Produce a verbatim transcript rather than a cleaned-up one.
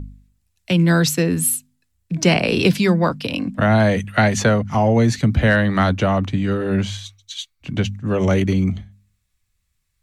a nurse's day if you're working. Right, right. So always comparing my job to yours, just, just relating